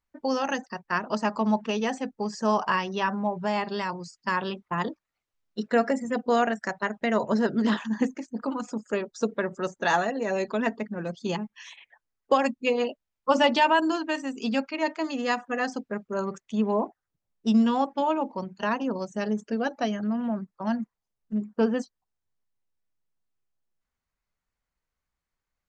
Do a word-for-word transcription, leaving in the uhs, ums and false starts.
pudo rescatar, o sea, como que ella se puso ahí a moverle, a buscarle y tal, y creo que sí se pudo rescatar, pero, o sea, la verdad es que estoy como súper súper frustrada el día de hoy con la tecnología, porque, o sea, ya van dos veces y yo quería que mi día fuera superproductivo y no, todo lo contrario, o sea, le estoy batallando un montón. Entonces,